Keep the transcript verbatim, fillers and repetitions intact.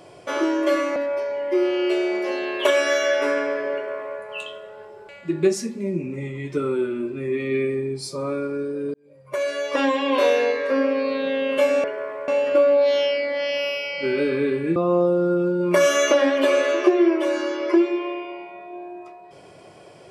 The basic need is I